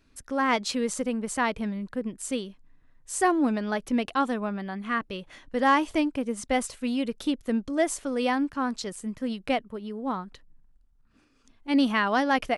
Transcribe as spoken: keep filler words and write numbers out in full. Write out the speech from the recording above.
was glad she was sitting beside him and couldn't see. Some women like to make other women unhappy, but I think it is best for you to keep them blissfully unconscious until you get what you want. Anyhow, I like that